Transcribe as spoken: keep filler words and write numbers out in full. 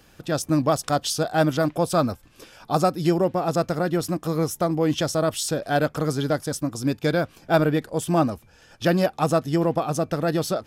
партиясының бас хатшысы Әміржан Қосанов. Азат Европа Азаттық радиосының Қырғызстан бойынша сарапшысы әрі Қырғыз редакциясының қызметкері Әмірбек Османов және Азат Европа Азаттық радиосы